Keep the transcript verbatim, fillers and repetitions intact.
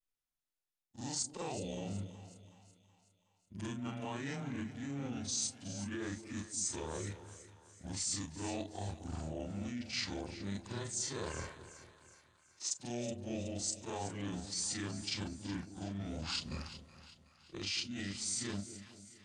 Zdałam. На моем любимом стуле Кицай восседал огромный черный котяра. Стол был уставлен всем, чем только можно. Точнее, всем